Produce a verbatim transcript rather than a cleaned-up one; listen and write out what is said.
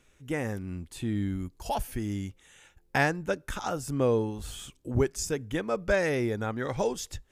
Again to Coffee and the Cosmos with Sagima Bay, and I'm your host,